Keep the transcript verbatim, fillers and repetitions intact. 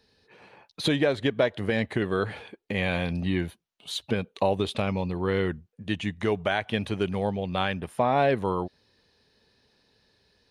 So you guys get back to Vancouver and you've spent all this time on the road. Did you go back into the normal nine to five or?